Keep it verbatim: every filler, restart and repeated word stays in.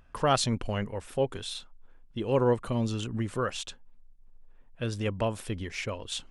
crossing point or focus, the order of cones is reversed, as the above figure shows.